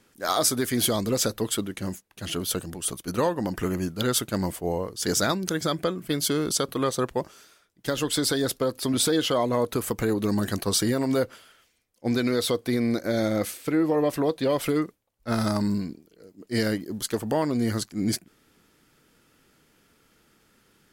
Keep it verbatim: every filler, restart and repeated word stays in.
Ja, alltså det finns ju andra sätt också. Du kan kanske söka bostadsbidrag. Om man pluggar vidare så kan man få C S N till exempel. Det finns ju sätt att lösa det på. Kanske också säga Jesper att som du säger så alla har tuffa perioder och man kan ta sig igenom det. Om det nu är så att din eh, fru, var det var förlåt, jag fru um, är, ska få barn och ni, har, ni